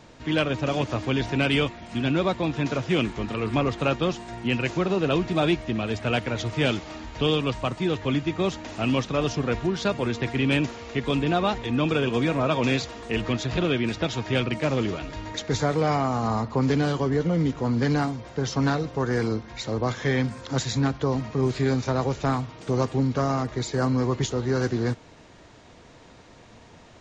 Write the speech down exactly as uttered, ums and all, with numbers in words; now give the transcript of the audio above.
Pilar de Zaragoza fue el escenario de una nueva concentración contra los malos tratos y en recuerdo de la última víctima de esta lacra social. Todos los partidos políticos han mostrado su repulsa por este crimen que condenaba, en nombre del gobierno aragonés, el consejero de Bienestar Social, Ricardo Oliván. Expresar la condena del gobierno y mi condena personal por el salvaje asesinato producido en Zaragoza. Todo apunta a que sea un nuevo episodio de violencia.